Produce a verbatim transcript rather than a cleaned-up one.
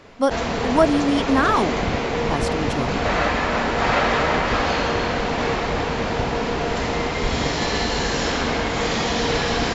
But what do you eat now, Pastor John?